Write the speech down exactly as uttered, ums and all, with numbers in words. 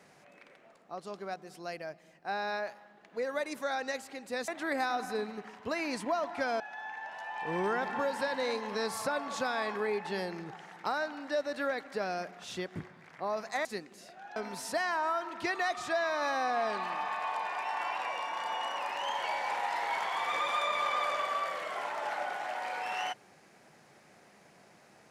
I'll talk about this later. Uh, we're ready for our next contestant. Andrewhausen, please welcome, representing the Sunshine region, under the directorship of Instant Sound Connection.